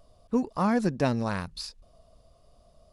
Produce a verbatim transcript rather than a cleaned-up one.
Who are the Dunlaps?